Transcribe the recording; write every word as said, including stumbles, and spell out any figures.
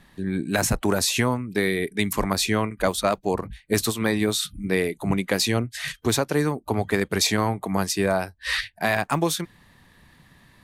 la saturación de, de información causada por estos medios de comunicación, pues ha traído como que depresión, como ansiedad. Eh, ambos